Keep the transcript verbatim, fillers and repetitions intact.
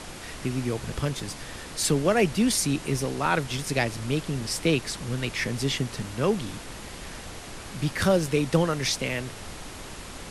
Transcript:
They leave you open to punches. So what I do see is a lot of jiu-jitsu guys making mistakes when they transition to no-gi because they don't understand